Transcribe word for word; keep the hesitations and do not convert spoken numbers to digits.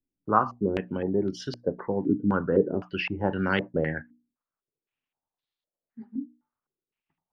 Last night my little sister crawled into my bed after she had a nightmare.